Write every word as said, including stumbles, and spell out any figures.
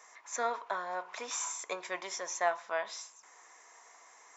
So, uh, please introduce yourself first.